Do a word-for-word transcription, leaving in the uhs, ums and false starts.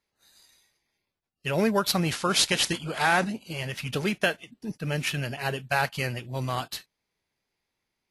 It only works on the first sketch that you add, and if you delete that dimension and add it back in, it will not